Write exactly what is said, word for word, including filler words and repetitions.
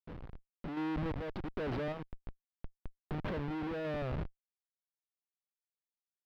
E meu voto de pesar, em família